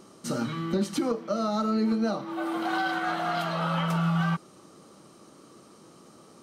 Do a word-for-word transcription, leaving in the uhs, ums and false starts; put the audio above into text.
There's two, uh, I don't even know.